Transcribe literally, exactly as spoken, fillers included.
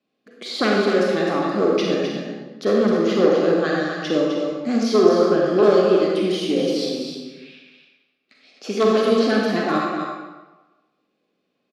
上这个采访课程真的不是我规划那么久，但是我很乐意的去学习。其实会去上采访